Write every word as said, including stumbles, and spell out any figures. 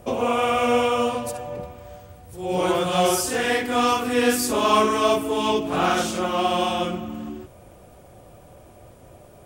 world. For the sake of his sorrowful passion,